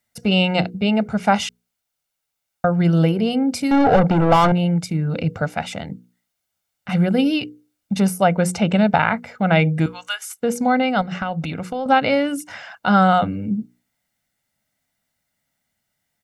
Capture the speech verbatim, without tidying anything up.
being being a professional or relating to or belonging to a profession. I really just like was taken aback when I Googled this this morning on how beautiful that is. Um,